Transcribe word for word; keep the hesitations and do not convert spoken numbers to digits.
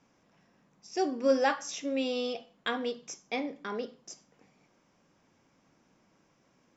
Subbulakshmi, Amit and Amit.